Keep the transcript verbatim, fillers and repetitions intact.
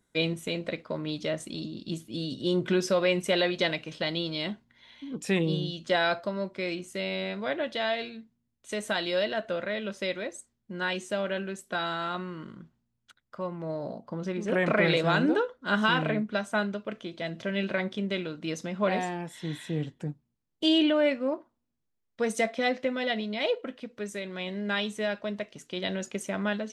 vence, entre comillas, y, y, y incluso vence a la villana, que es la niña. Sí, Y ya como que dice, bueno, ya él se salió de la Torre de los Héroes. Nice ahora lo está mm, como, ¿cómo se dice? Relevando. reemplazando. Ajá, Sí. reemplazando porque ya entró en el ranking de los diez mejores. Ah, sí, cierto. Y luego, pues ya queda el tema de la niña ahí, porque pues el man Nice se da cuenta que es que ella no es que sea mala,